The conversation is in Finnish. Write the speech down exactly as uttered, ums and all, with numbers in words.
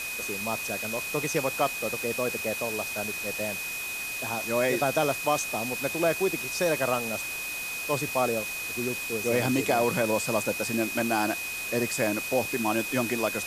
siinä matsia. No, toki siellä voit katsoa, että okei, toi tekee tollasta ja nyt me teen tähän Joo, ei. jotain tällaista vastaan, mutta ne tulee kuitenkin selkärangasta tosi paljon juttuja. Joo, eihän mikään urheilu ole sellaista, että sinne mennään erikseen pohtimaan jonkinlaista